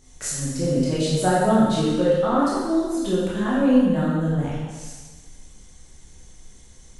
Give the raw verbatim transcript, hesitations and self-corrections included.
Temptations I grant you, but articles de Paris nonetheless.